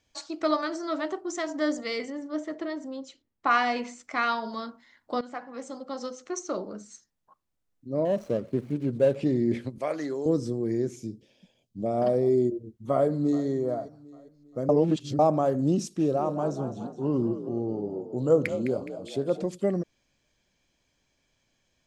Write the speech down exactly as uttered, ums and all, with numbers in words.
Acho que pelo menos noventa por cento das vezes você transmite paz, calma, quando está conversando com as outras pessoas. Nossa, que feedback valioso esse. Vai, vai me, vai me motivar, mais, me inspirar mais um dia, o, o, o meu dia. Chega, eu tô ficando